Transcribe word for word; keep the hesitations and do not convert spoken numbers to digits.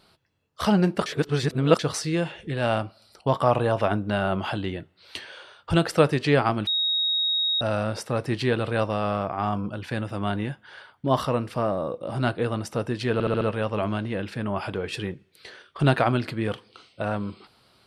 خلينا ننتقل نملك شخصية إلى واقع الرياضة عندنا محليا. هناك استراتيجية عام استراتيجية للرياضة عام ألفين وثمانية، مؤخرا فهناك أيضا استراتيجية للرياضة العمانية ألفين وواحد وعشرين. هناك عمل كبير